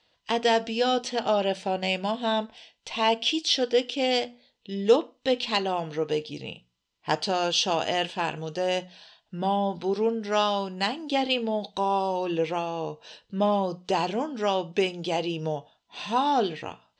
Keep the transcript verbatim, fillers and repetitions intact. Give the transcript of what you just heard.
ادبیات عارفانه ما هم تأکید شده که لب کلام رو بگیریم. حتی شاعر فرموده ما برون را ننگریم و قال را، ما درون را بنگریم و حال را.